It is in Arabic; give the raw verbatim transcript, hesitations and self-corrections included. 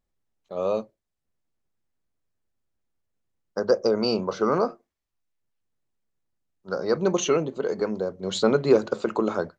اه. اداء مين؟ برشلونه؟ لا يا ابني، برشلونه دي فرقه جامده يا ابني، والسنه دي هتقفل كل حاجه.